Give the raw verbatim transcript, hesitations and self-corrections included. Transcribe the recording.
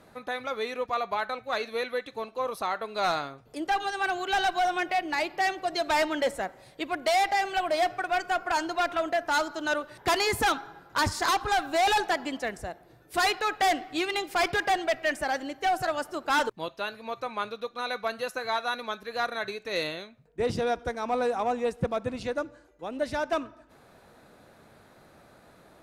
టైంలో వెయ్యి రూపాయల బాటల్కు ఐదు వేలు పెట్టి కొనుక్కోరు సాటంగా. ఇంతకుముందు మనం ఊర్లలో పోదామంటే నైట్ టైం కొద్దిగా భయం ఉండేది సార్. ఇప్పుడు డే టైంలో కూడా ఎప్పుడు పడితే అప్పుడు అందుబాటులో ఉంటే తాగుతున్నారు. కనీసం ఆ షాపుల వేలలు తగ్గించండి sir. Five to ten evening five to ten పెట్టండి సార్. అది నిత్యావసర వస్తువు కాదు. మొత్తానికి మొత్తం మందు దుకాణాలే బంద్ చేస్తే కాదా అని మంత్రి గారిని అడిగితే దేశవ్యాప్తంగా అమలు అమలు చేస్తే మద్య నిషేధం వంద శాతం